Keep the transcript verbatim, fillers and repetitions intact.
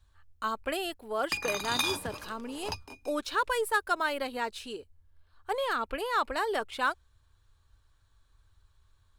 આપણે એક વર્ષ પહેલાંની સરખામણીએ ઓછા પૈસા કમાઈ રહ્યા છીએ અને આપણે આપણા લક્ષ્યાંક